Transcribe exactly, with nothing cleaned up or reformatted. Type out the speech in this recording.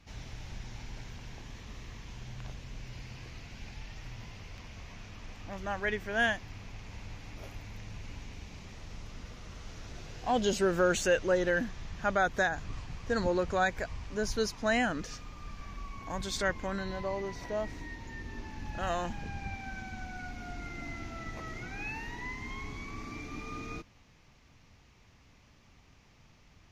I was not ready for that. I'll just reverse it later. How about that? Then it will look like this was planned. I'll just start pointing at all this stuff. Uh-oh.